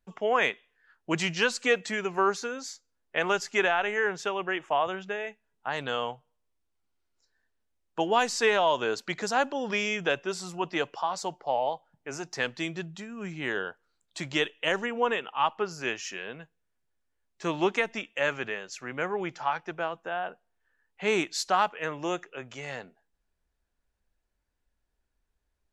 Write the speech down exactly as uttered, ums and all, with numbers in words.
the point? Would you just get to the verses and let's get out of here and celebrate Father's Day? I know. But why say all this? Because I believe that this is what the Apostle Paul is attempting to do here, to get everyone in opposition to look at the evidence. Remember we talked about that? Hey, stop and look again.